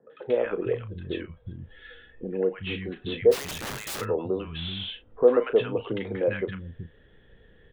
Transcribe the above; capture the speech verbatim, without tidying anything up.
cavity of the tooth, in which you can see basically sort of a loose, primitive-looking connective